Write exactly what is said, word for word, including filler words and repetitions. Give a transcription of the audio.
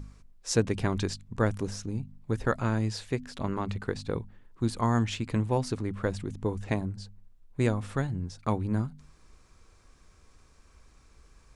said the Countess breathlessly, with her eyes fixed on Monte Cristo, whose arm she convulsively pressed with both hands. "We are friends, are we not?"